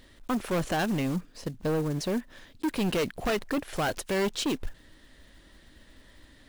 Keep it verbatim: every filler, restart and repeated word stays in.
"On Fourth Avenue," said Billy Windsor, "you can get quite good flats very cheap."